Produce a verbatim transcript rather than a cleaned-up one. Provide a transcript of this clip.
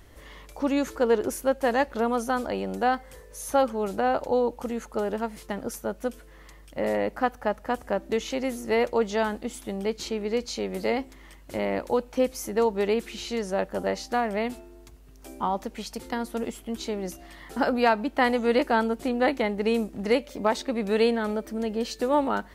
Kuru yufkaları ıslatarak Ramazan ayında sahurda o kuru yufkaları hafiften ıslatıp e, kat kat kat kat döşeriz ve ocağın üstünde çevire çevire e, o tepside o böreği pişiririz arkadaşlar ve altı piştikten sonra üstünü çeviririz. Ya bir tane börek anlatayım derken direkt, direkt başka bir böreğin anlatımına geçtim ama